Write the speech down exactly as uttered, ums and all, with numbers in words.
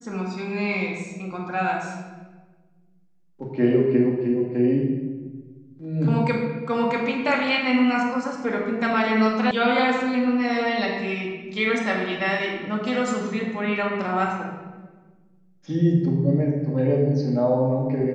emociones encontradas. Ok, ok, ok, ok. Mm, Como que, como que pinta bien en unas cosas, pero pinta mal en otras. Yo ya estoy en una edad en la que quiero estabilidad y no quiero sufrir por ir a un trabajo. sí, tú me, tú me habías mencionado, ¿no? Que